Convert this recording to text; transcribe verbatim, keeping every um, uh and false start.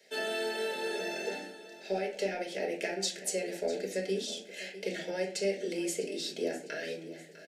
Heute habe ich eine ganz spezielle Folge für dich, denn heute lese ich dir ein